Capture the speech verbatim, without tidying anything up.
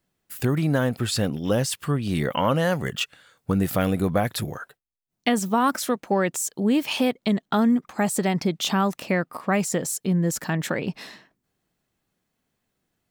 thirty-nine percent less per year on average when they finally go back to work. As Vox reports, we've hit an unprecedented childcare crisis in this country.